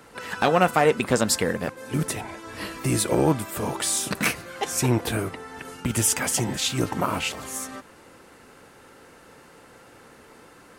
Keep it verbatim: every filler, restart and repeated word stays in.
I want to fight it because I'm scared of it. Luton, these old folks seem to be discussing the Shield Marshals.